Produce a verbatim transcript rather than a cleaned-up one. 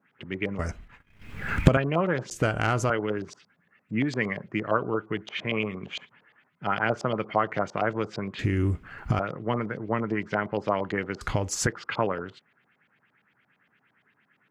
to begin with. But I noticed that as I was using it, the artwork would change. Uh, as some of the podcasts I've listened to, uh, one of the one of the examples I'll give is called Six Colors.